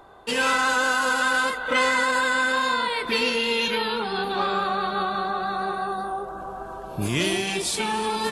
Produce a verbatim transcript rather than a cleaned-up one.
യേശു